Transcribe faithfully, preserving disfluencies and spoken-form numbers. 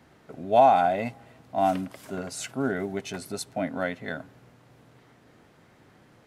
Y on the screw, which is this point right here.